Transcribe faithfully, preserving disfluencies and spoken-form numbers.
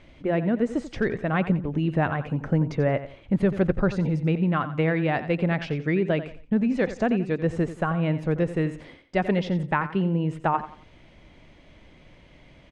Be like, no, this is truth, and I can believe that, I can cling to it. And so for the person who's maybe not there yet, they can actually read like, no, these are studies, or this is science, or this is definitions backing these thoughts.